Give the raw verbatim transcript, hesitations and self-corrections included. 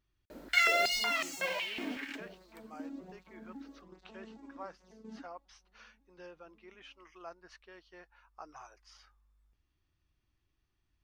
Kirchengemeinde gehört zum Kirchenkreis Zerbst in der Evangelischen Landeskirche Anhalts.